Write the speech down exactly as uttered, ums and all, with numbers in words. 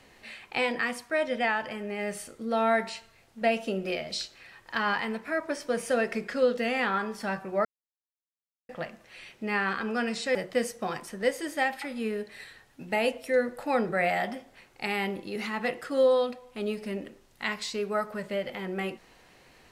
And I spread it out in this large baking dish. Uh, and the purpose was so it could cool down so I could work quickly. Now I'm going to show you at this point. So this is after you bake your cornbread and you have it cooled and you can actually work with it and make